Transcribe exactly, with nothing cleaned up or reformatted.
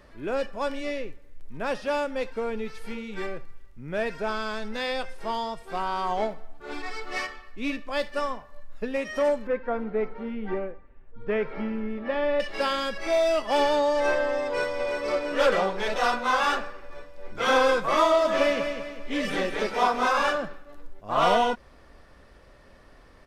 Le premier n'a jamais connu de fille, mais d'un air fanfaron, il prétend les tomber comme des quilles dès qu'il est un peu rond. Le long est à main de Vendée, ils étaient trois mains en